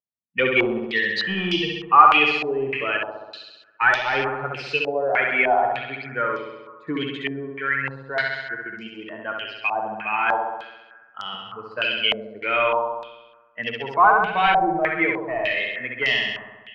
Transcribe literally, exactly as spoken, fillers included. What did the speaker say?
No game guaranteed, obviously, but I, I have a similar idea. I think we can go two and two during this stretch, which would mean we'd end up as five and five um, with seven games to go. And if we're five and five, we might be okay. And again,